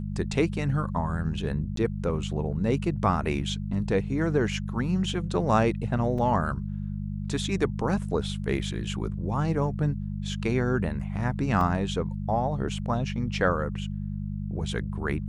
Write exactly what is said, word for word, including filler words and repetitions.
to take in her arms and dip those little naked bodies, and to hear their screams of delight and alarm, to see the breathless faces with wide-open, scared, and happy eyes of all her splashing cherubs, was a great